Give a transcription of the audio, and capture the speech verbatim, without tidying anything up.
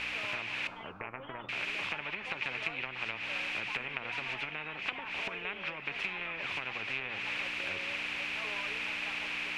مثلا دعوت کنم خانواده سلطنتی ایران حالا در این مراسم حضور ندارن، اما کلا رابطه خانواده